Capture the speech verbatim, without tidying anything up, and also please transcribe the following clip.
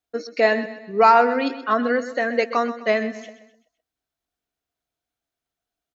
can rarely understand the contents